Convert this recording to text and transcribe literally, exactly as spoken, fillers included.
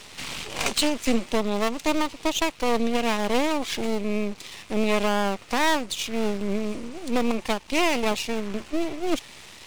Ce simptome am avut? Am avut așa că mi era rău și mi era cald și mă mânca pielea și nu știu.